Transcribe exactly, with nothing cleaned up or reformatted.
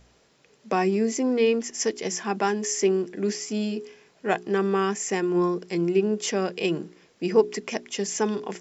By using Names such as Harbans Singh Lucy Ratnammah Samuel and Ling Cher Eng We Hope to capture Some of